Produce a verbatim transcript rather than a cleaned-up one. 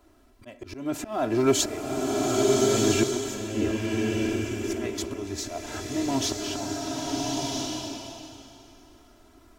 Mais je me fais mal, je le sais. Je peux finir, faire exploser ça, même en sachant.